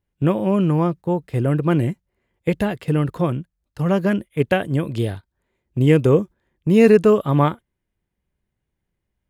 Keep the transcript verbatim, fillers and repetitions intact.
ᱱᱚᱜᱼᱚ ᱱᱚᱣᱟ ᱠᱚ ᱠᱷᱮᱞᱚᱸᱰ ᱢᱟᱱᱮ ᱮᱴᱟᱜ ᱠᱷᱮᱞᱚᱸᱰ ᱠᱷᱚᱱ ᱛᱷᱚᱲᱟᱜᱟᱱ ᱮᱴᱟᱜ ᱧᱚᱜ ᱜᱮᱭᱟ ᱱᱤᱭᱟᱹ ᱫᱚ ᱾ ᱱᱤᱭᱟᱹ ᱨᱮᱫᱚ ᱟᱢᱟᱜ